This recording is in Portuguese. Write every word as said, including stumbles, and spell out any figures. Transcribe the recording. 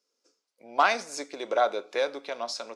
mais desequilibrada até do que a nossa